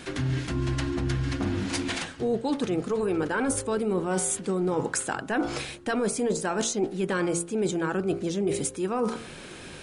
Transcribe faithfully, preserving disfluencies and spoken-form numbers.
U kulturnim krugovima danas vodimo vas do Novog Sada. Tamo je sinoć završen jedanaesti Međunarodni književni festival